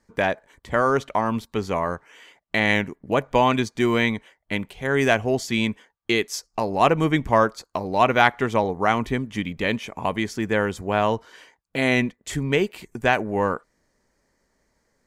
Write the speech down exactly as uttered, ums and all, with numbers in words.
that terrorist arms bazaar and what Bond is doing and carry that whole scene. It's a lot of moving parts, a lot of actors all around him, Judi Dench obviously there as well, and to make that work,